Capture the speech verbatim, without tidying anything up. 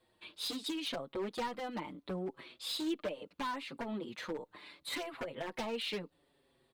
袭击首都加德满都西北八十公里处，摧毁了该市